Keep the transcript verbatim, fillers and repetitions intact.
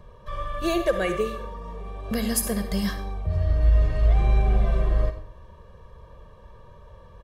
ఏంటమ్మా ఇది? వెళ్ళొస్తానత్తయ్య.